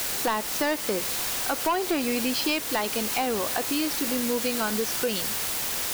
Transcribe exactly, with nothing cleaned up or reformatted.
Flat surface. A pointer usually shaped like an arrow appears to be moving on the screen.